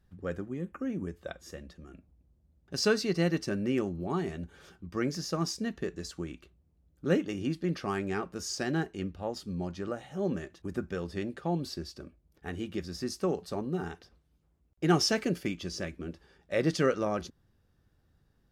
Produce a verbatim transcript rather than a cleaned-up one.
whether we agree with that sentiment. Associate editor Neil Wyan brings us our snippet this week. Lately, he's been trying out the Sena Impulse modular helmet with the built-in comm system, and he gives us his thoughts on that. In our second feature segment, editor-at-large